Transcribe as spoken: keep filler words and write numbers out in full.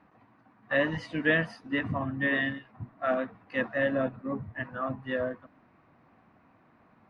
As students, they founded an a cappella group, and now they are